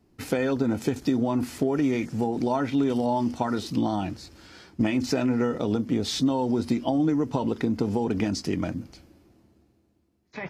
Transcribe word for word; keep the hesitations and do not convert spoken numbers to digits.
failed in a fifty-one forty-eight vote, largely along partisan lines. Maine Senator Olympia Snowe was the only Republican to vote against the amendment.